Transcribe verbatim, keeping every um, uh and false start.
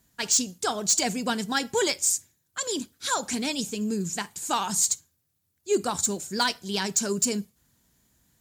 like she dodged every one of my bullets. I mean, how can anything move that fast? You got off lightly, I told him.